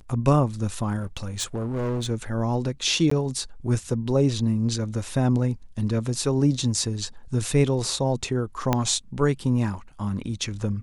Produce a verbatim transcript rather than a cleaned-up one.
Above the fireplace were rows of heraldic shields with the blazonings of the family and of its allegiances, the fatal saltire cross breaking out on each of them.